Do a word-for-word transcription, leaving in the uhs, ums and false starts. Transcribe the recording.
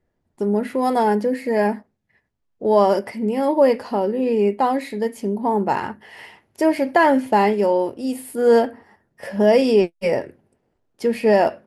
怎么说呢？就是我肯定会考虑当时的情况吧，就是但凡有一丝可以，就是